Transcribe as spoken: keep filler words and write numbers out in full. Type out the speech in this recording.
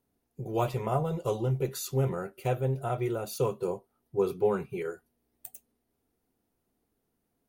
Guatemalan Olympic swimmer Kevin Avila Soto was born here.